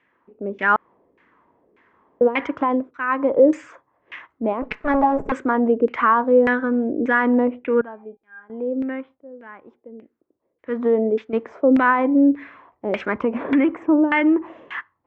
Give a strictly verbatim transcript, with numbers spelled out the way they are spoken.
Mich auch. Eine zweite kleine Frage ist, merkt man das, dass man Vegetarierin sein möchte oder vegan leben möchte? Weil ich bin persönlich nichts von beiden. Äh, ich meinte gar nichts von beiden.